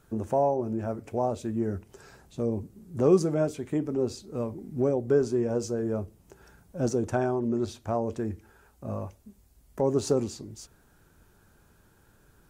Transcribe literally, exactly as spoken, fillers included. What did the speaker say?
in the fall, and you have it twice a year. So those events are keeping us uh, well busy as a, uh, as a town municipality uh, for the citizens.